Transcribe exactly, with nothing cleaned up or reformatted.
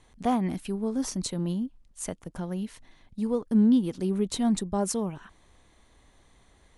"Then, if you will listen to me," said the Caliph, "you will immediately return to Balsora."